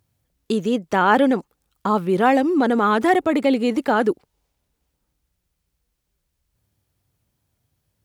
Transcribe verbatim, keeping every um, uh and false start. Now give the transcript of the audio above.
ఇది దారుణం! ఆ విరాళం మనం ఆధారపడగలిగేది కాదు.